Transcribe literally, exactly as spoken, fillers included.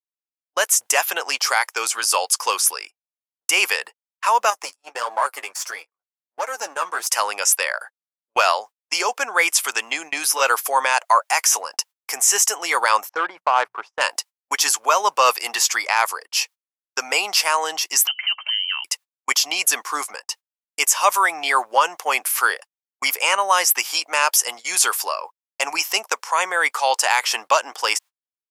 Let's definitely track those results closely. David, how about the email marketing stream? What are the numbers telling us there? Well, the open rates for the new newsletter format are excellent, consistently around thirty-five percent, which is well above industry average. The main challenge is the rate, which needs improvement. It's hovering near one point four. We've analyzed the heat maps and user flow, and we think the primary call to action button placement